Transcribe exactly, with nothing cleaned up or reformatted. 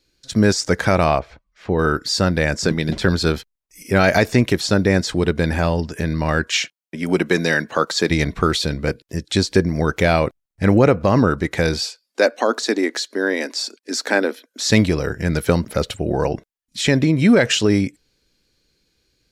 missed the cutoff for Sundance. I mean, in terms of, you know, I, I think if Sundance would have been held in March, you would have been there in Park City in person, but it just didn't work out. And what a bummer, because that Park City experience is kind of singular in the film festival world. Shandine, you actually